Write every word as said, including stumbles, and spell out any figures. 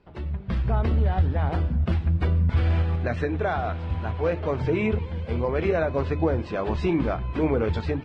Cambiala. Las entradas las podés conseguir en Gomería La Consecuencia, Bocinga, número ochocientos.